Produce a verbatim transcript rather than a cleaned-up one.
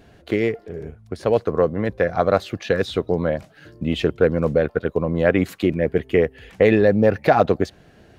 che eh, questa volta probabilmente avrà successo, come dice il premio Nobel per l'economia Rifkin, perché è il mercato che